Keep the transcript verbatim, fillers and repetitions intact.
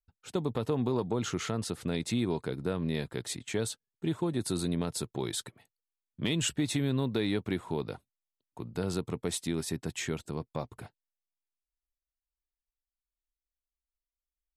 чтобы потом было больше шансов найти его, когда мне, как сейчас, приходится заниматься поисками. Меньше пяти минут до ее прихода. Куда запропастилась эта чертова папка?